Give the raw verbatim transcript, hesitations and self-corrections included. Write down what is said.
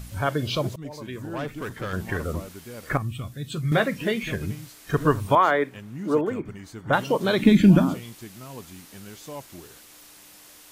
having some quality of life return to them comes up. It's a medication to provide relief. That's what medication does. Technology in their software.